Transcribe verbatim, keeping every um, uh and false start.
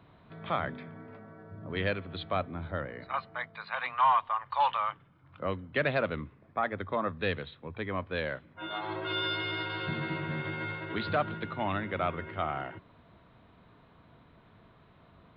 Parked. We headed for the spot in a hurry. Suspect is heading north on Coulter. Oh, get ahead of him. Park at the corner of Davis. We'll pick him up there. We stopped at the corner and got out of the car.